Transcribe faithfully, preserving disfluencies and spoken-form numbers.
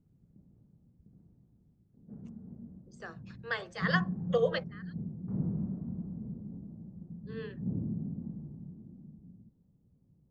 Giời, mày chán lắm, đố mày chán lắm. Ừm.